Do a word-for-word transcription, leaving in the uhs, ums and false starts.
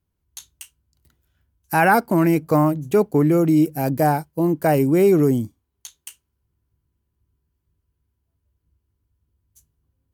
Arákùnrin kan jókòó lórí àga, ó ń ka ìwé ìròyìn.